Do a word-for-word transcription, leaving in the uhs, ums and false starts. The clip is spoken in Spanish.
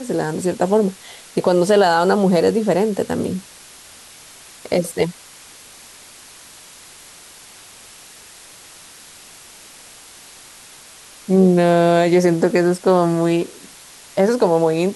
se la dan de cierta forma. Y cuando se la da a una mujer es diferente también. Este, no, yo siento que eso es como muy, eso es como muy